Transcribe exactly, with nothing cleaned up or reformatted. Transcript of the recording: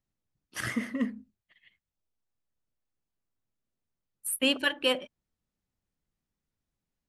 Sí, porque